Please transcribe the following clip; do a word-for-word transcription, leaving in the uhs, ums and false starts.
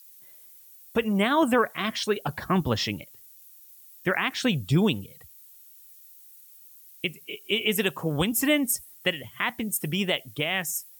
But now they're actually accomplishing it. They're actually doing it. It, it. Is it a coincidence that it happens to be that gas